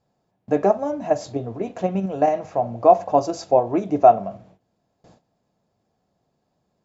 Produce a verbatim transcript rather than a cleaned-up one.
The government has been reclaiming land from golf courses for redevelopment.